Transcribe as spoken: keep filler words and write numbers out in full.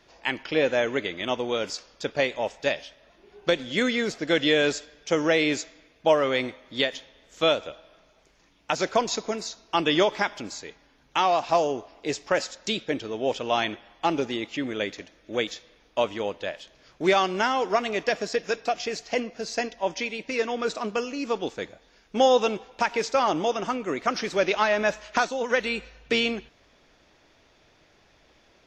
and clear their rigging, in other words, to pay off debt. But you used the good years to raise borrowing yet further. As a consequence, under your captaincy, our hull is pressed deep into the waterline under the accumulated weight of your debt. We are now running a deficit that touches ten percent of G D P, an almost unbelievable figure, more than Pakistan, more than Hungary, countries where the I M F has already been